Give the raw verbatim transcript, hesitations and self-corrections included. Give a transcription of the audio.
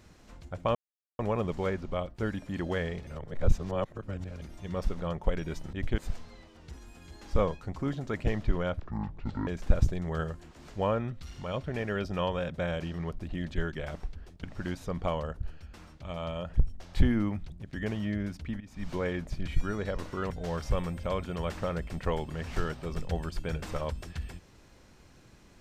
I found one of the blades about thirty feet away. You know, it must have gone quite a distance. You could. So, conclusions I came to after today's testing were, one, my alternator isn't all that bad even with the huge air gap. It could produce some power. Uh, two, if you're going to use P V C blades, you should really have a burn or some intelligent electronic control to make sure it doesn't overspin itself.